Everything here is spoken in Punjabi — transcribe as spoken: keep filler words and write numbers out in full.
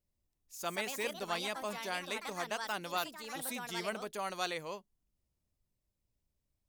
ਸਮੇਂ ਸਿਰ ਦਵਾਈਆਂ ਪਹੁੰਚਾਉਣ ਲਈ ਤੁਹਾਡਾ ਧੰਨਵਾਦ। ਤੁਸੀਂ ਜੀਵਨ ਬਚਾਉਣ ਵਾਲੇ ਹੋ।